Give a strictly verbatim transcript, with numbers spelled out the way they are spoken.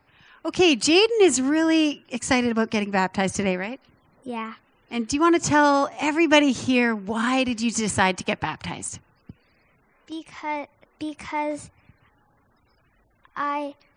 Okay, Jaden is really excited about getting baptized today, right? Yeah. And do you want to tell everybody here, why did you decide to get baptized? Because because I